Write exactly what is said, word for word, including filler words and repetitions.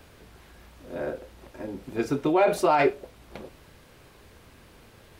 Uh, and visit the website.